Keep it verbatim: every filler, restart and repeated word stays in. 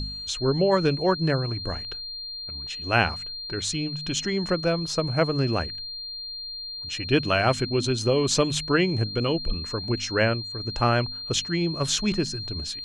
were more than ordinarily bright, and when she laughed, there seemed to stream from them some heavenly light. When she did laugh, it was as though some spring had been opened from which ran for the time a stream of sweetest intimacy.